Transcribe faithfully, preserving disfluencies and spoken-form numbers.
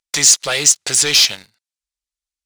displaced position.